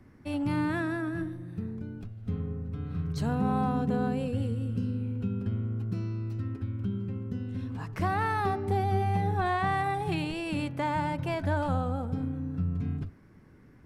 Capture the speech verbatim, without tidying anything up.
ちょうどいい分かってはいたけど